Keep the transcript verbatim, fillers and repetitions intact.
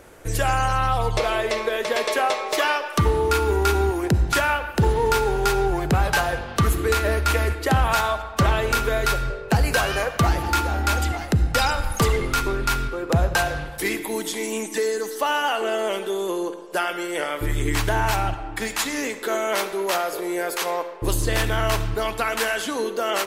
Tchau pra inveja, tchau, tchau. Fui, tchau, fui, bye, bye. Os perreques é tchau pra inveja. Tá ligado, né, pai? Tchau, fui, fui, fui, bye, bye. Fico o dia inteiro falando da minha vida, criticando as minhas com você não, não tá me ajudando.